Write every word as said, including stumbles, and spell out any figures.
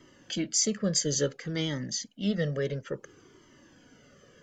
Execute sequences of commands, even waiting for